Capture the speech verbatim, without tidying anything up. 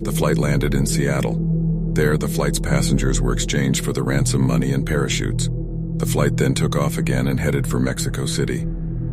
The flight landed in Seattle. There, the flight's passengers were exchanged for the ransom money and parachutes. The flight then took off again and headed for Mexico City.